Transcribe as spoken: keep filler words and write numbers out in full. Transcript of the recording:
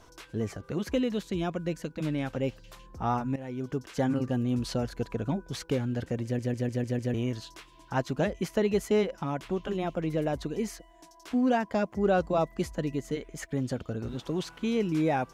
ले सकते हो। उसके लिए दोस्तों यहाँ पर देख सकते हो मैंने यहाँ पर एक आ, मेरा यूट्यूब चैनल का नेम सर्च करके रखा हूँ, उसके अंदर का रिजल्ट जड़ जड़ जड़ जड़ जड़ आ चुका है। इस तरीके से आ, टोटल यहाँ पर रिजल्ट आ चुका है। इस पूरा का पूरा को आप किस तरीके से स्क्रीनशॉट करोगे दोस्तों, उसके लिए आप